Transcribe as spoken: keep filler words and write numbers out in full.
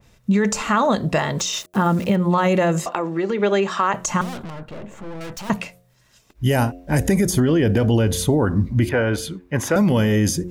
your talent bench um, in light of a really, really hot talent market for tech? Yeah, I think it's really a double-edged sword because in some ways,